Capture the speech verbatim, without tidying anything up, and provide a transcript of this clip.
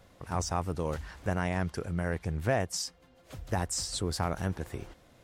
El Salvador than I am to American vets, that's suicidal empathy.